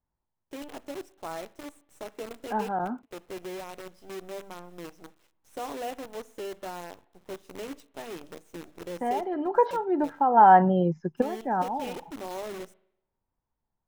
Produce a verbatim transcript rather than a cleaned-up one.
Tem até os quartos, só que eu não peguei, uhum. eu peguei a área de normal mesmo. Só leva você da, do continente para ilha, assim. Por Sério? Eu nunca tinha ouvido falar nisso, que é, legal. É enorme.